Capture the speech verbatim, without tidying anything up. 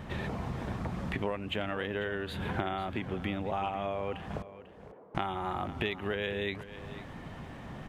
people running generators, uh, people being loud, uh, big rigs.